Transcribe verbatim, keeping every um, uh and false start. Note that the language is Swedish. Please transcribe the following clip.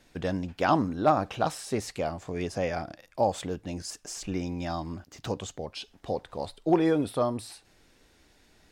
Den gamla, klassiska, får vi säga, avslutningsslingan till Totosports podcast. Olle Ljungströms